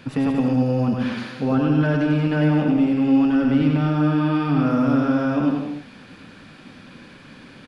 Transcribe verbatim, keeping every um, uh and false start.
والذين يؤمنون بما